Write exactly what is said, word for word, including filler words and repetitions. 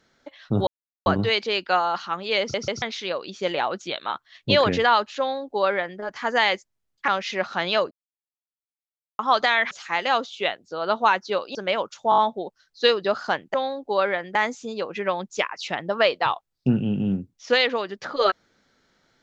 我我对这个行业算是有一些了解嘛，因为我知道中国人的他在上是很有，然后但是材料选择的话就一直没有窗户，所以我就很中国人担心有这种甲醛的味道。嗯嗯嗯，所以说我就特